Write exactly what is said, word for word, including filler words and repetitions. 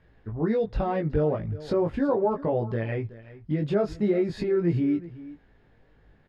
real-time billing. So if you're at work all day, you adjust the A C or the heat,